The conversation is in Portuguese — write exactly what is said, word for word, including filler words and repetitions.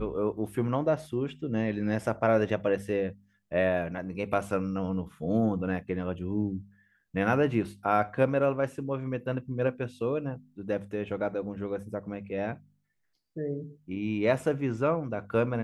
o, o o filme não dá susto, né? Ele nessa parada de aparecer é, na- ninguém passando no, no fundo, né? Aquele negócio de uh, nem nada disso. A câmera ela vai se movimentando em primeira pessoa, né? Tu deve ter jogado algum jogo assim, sabe como é que é? Sim. E essa visão da câmera